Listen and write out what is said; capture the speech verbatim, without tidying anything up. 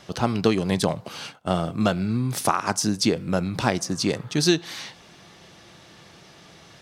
他们都有那种呃门阀之见、门派之见，就是